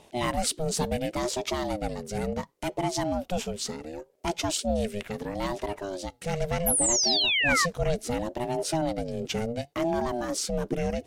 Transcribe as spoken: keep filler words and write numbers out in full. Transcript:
La responsabilità sociale dell'azienda è presa molto sul serio e ciò significa, tra le altre cose, che a livello operativo la sicurezza e la prevenzione degli incendi hanno la massima priorità.